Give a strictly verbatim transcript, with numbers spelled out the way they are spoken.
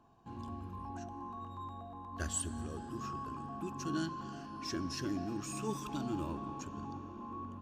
دست گلا دور شدن و دود شدن، شمشای نور سوختن و نابود شدن.